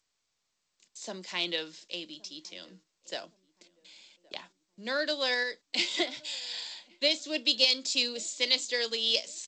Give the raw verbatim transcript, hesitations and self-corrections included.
some kind of A B T tune. So, yeah. Nerd alert. This would begin to sinisterly